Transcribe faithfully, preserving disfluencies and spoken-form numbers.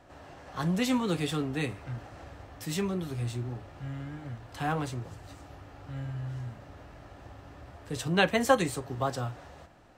안 드신 분도 계셨는데 음. 드신 분들도 계시고 음. 다양하신 것 같아요. 음. 그래서 전날 팬사도 있었고 맞아